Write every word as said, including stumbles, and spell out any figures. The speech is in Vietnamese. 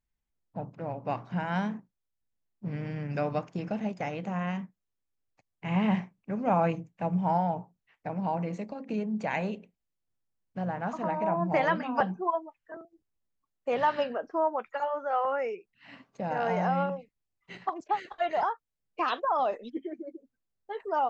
Một đồ vật hả? Ừm, đồ vật gì có thể chạy ta? À, đúng rồi, đồng hồ. Đồng hồ thì sẽ có kim chạy, nên là nó Ồ, sẽ là cái đồng thế hồ là đúng mình vẫn không? thua một câu. Thế là mình vẫn thua một câu rồi. Trời Trời ơi, ơi, không chơi nữa. Chán rồi. Tức rồi.